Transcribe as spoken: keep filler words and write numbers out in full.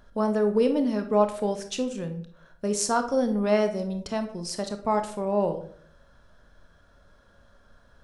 When their women have brought forth children, they suckle and rear them in temples set apart for all.